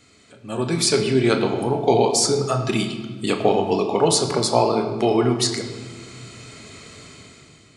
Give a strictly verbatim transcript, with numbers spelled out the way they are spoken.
Народився в Юрія Довгорукого син Андрій, якого великороси прозвали Боголюбським.